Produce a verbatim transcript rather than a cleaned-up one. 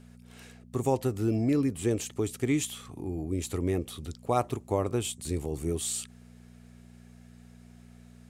Por volta de mil e duzentos depois de Cristo, o instrumento de quatro cordas desenvolveu-se.